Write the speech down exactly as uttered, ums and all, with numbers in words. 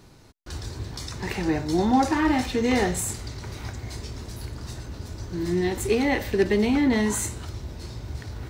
Okay, we have one more bite after this. And that's it for the bananas.